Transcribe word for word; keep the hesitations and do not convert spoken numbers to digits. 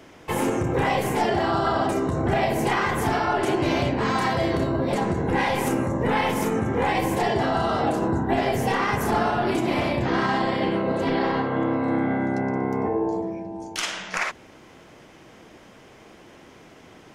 Praise the Lord, praise God's holy name, hallelujah. Praise, praise, praise the Lord, praise God's holy name, hallelujah.